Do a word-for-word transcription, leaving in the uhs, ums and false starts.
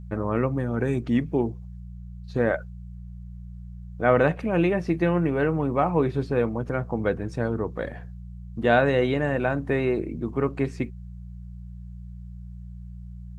ganó a los mejores equipos. O sea, la verdad es que la liga sí tiene un nivel muy bajo y eso se demuestra en las competencias europeas. Ya de ahí en adelante, yo creo que sí